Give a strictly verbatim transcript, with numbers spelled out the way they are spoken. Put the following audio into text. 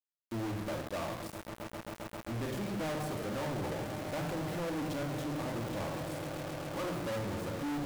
with that dogs. In the three dogs of the known world, that can clearly jump two other dogs. One of them is a